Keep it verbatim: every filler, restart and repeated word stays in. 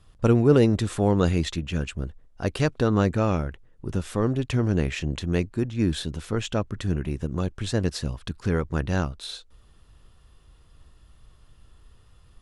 But unwilling to form a hasty judgment, I kept on my guard, with a firm determination to make good use of the first opportunity that might present itself to clear up my doubts.